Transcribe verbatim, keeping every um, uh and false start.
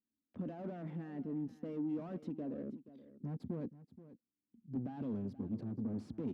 put out our hand and say we are together. That's what the battle is, but we talk about space.